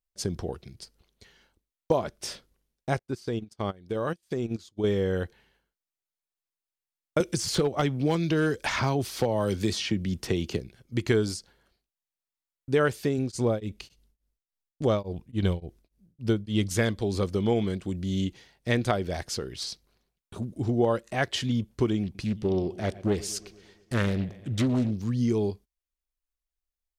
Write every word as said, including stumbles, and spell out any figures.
It's important. But at the same time, there are things where, uh, so I wonder how far this should be taken, because there are things like, well, you know, the, the examples of the moment would be anti-vaxxers who, who are actually putting people at risk and doing real